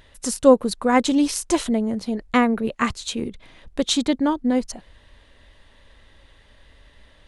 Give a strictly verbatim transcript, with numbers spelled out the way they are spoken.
The stork was gradually stiffening into an angry attitude, but she did not notice.